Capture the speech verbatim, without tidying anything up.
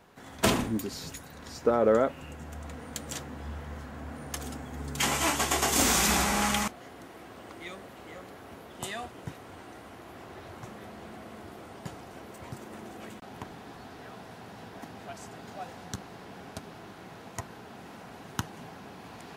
And just start her up. Heel, heel, heel. Press the plate.